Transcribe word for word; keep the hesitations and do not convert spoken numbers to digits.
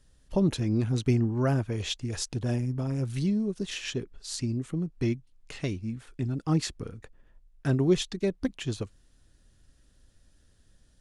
Ponting has been ravished yesterday by a view of the ship seen from a big cave in an iceberg, and wished to get pictures of it.